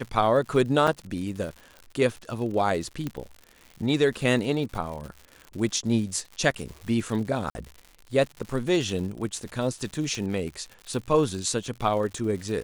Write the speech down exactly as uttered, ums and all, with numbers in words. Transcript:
power could not be the gift of a wise people. Neither can any power which needs checking be from God. Yet the provision which the Constitution makes supposes such a power to exist.